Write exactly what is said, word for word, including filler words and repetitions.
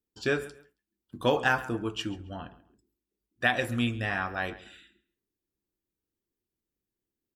just go after what you want. That is me now. Like,